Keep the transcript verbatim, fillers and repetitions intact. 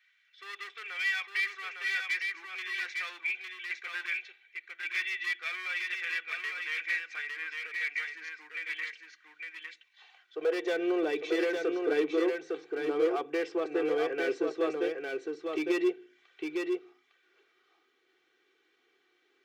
ਸੋ ਦੋਸਤੋ ਨਵੇਂ ਅਪਡੇਟਸ ਵਾਸਤੇ ਅੱਗੇ ਸਕੂਟਨੀ ਦੀ ਲਿਸਟ ਆਊਗੀ ਇੱਕ ਅੱਧੇ ਦਿਨ ਚ ਇੱਕ ਅੱਧੇ ਦਿਨ ਜੀ ਜੇ ਕੱਲ ਆਈ ਤੇ ਫਿਰ ਮੰਡੇ ਨੂੰ ਦੇਣਗੇ ਸੰਡੇ ਨੂੰ ਦੇਣਗੇ ਕੈਂਡੀਡੇਟਸ ਦੀ ਸਕੂਟਨੀ ਦੀ ਲਿਸਟ ਸਕੂਟਨੀ ਦੀ ਲਿਸਟ ਸੋ ਮੇਰੇ ਚੈਨਲ ਨੂੰ ਲਾਈਕ ਸ਼ੇਅਰ ਐਂਡ ਸਬਸਕ੍ਰਾਈਬ ਕਰੋ ਐਂਡ ਸਬਸਕ੍ਰਾਈਬ ਨਵੇਂ ਅਪਡੇਟਸ ਵਾਸਤੇ ਨਵੇਂ ਐਨਾਲਿਸਿਸ ਵਾਸਤੇ ਐਨਾਲਿਸਿਸ ਵਾਸਤੇ ਠੀਕ ਹੈ ਜੀ ਠੀਕ ਹੈ ਜੀ